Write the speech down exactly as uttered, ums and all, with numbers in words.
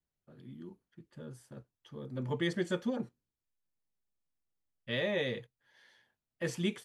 Jupiter, Saturn. Dann probier's mit Saturn. Hey, es liegt